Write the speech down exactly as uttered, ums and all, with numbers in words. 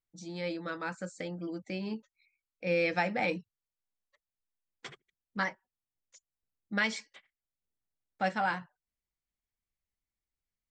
Dia e uma massa sem glúten é, vai bem. Mas, mas pode falar.